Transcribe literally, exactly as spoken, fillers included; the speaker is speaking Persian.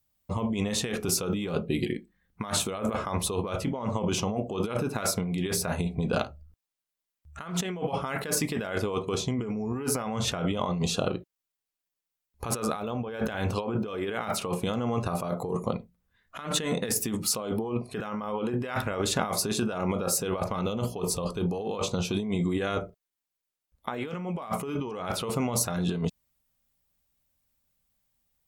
آنها بینش اقتصادی یاد بگیرید. مشورت و همصحبتی با آنها به شما قدرت تصمیم گیری صحیح میدهد. همچنین ما با هر کسی که در ارتباط باشیم به مرور زمان شبیه آن میشویم. پس از الان باید در انتخاب دایره اطرافیانمان تفکر کنیم. همچنین استیو سایبول که در مقاله ده روش افزایش درآمد از ثروتمندان خودساخته با او آشنا شدیم میگوید عیار ما با افراد دور و اطراف ما سنجه میشه.